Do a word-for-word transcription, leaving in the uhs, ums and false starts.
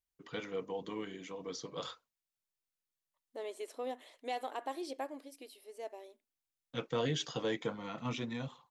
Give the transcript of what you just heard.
Après, je vais à Bordeaux et je repasse au bar. Non, mais c'est trop bien. Mais attends, à Paris, j'ai pas compris ce que tu faisais à Paris. À Paris, je travaille comme euh, ingénieur.